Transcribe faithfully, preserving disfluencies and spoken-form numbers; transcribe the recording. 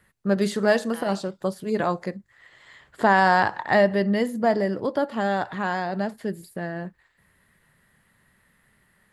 ما بيشيلوهاش مثلا عشان ايوه. التصوير او كده. فبالنسبة للقطط ه- هنفذ